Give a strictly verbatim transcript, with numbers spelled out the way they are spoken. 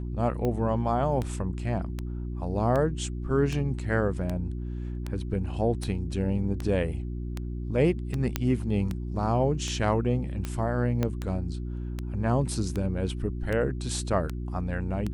not over a mile from camp, a large Persian caravan has been halting during the day. Late in the evening, loud shouting and firing of guns announces them as prepared to start on their night